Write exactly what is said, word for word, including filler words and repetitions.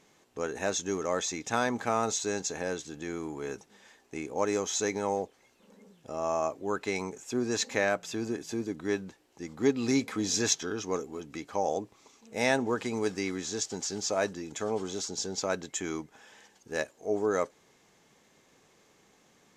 but it has to do with R C time constants. It has to do with the audio signal uh, working through this cap, through the through the grid, the grid leak resistors, what it would be called, and working with the resistance inside, the internal resistance inside the tube, that over a